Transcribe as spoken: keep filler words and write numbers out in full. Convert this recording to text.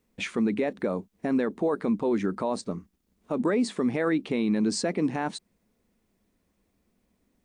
from the get-go, and their poor composure cost them. A brace from Harry Kane and a second half